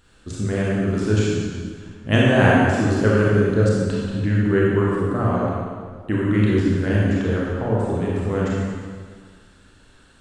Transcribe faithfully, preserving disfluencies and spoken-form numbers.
was the man in the position, and that, as he was evidently destined to do great work for God, it would be to his advantage to have powerful and influential